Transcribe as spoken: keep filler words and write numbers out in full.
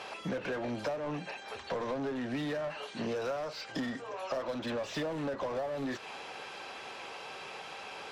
Me preguntaron por dónde vivía, mi edad y a continuación me colgaron diciendo